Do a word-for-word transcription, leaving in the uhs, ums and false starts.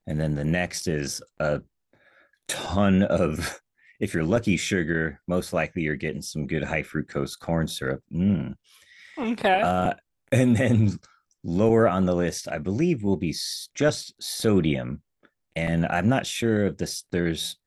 And then the next is a ton of, if you're lucky, sugar. Most likely you're getting some good high fructose corn syrup. Mm. Okay. Uh, and then lower on the list, I believe, will be just sodium. And I'm not sure if this, there's